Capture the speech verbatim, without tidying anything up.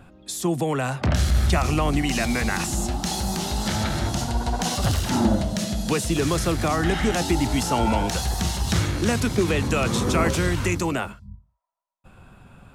Sauvons-la, car l'ennui la menace. Voici le muscle car le plus rapide et puissant au monde. La toute nouvelle Dodge Charger Daytona.